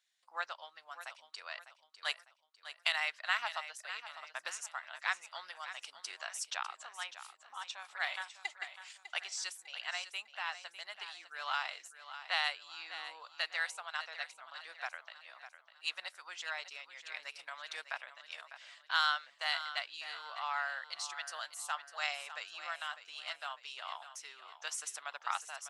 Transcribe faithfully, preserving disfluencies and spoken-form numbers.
we're the only ones that can do it. Like, like, and I've and I have felt this way even with my business partner. Like, I'm the only one that can do this job. It's a life mantra, right? Like, it's just me. And I think that the minute that you realize that you that there is someone out there that can normally do it better than you, even if it was your idea and your dream, they can normally do it better than you. Um, that that you are instrumental in some way, but you are not the end all be all to the system or the process